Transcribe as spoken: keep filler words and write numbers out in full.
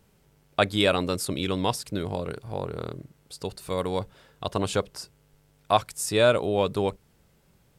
ageranden som Elon Musk nu har, har stått för då, att han har köpt aktier och då